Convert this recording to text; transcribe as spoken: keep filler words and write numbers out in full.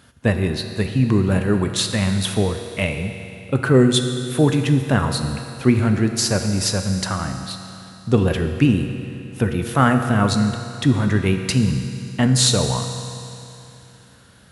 that is, the Hebrew letter which stands for A, occurs forty-two thousand three hundred seventy-seven times, the letter B, thirty-five thousand two hundred eighteen, and so on.